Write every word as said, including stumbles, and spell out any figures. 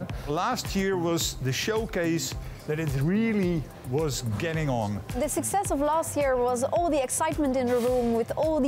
Last year was the showcase that it really was getting on. The success of last year was all the excitement in the room with all the